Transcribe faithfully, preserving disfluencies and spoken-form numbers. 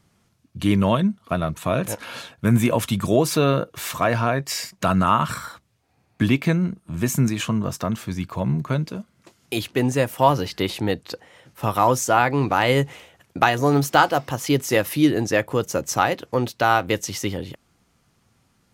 G neun, Rheinland-Pfalz. Ja. Wenn Sie auf die große Freiheit danach blicken, wissen Sie schon, was dann für Sie kommen könnte? Ich bin sehr vorsichtig mit Voraussagen, weil bei so einem Startup passiert sehr viel in sehr kurzer Zeit und da wird sich sicherlich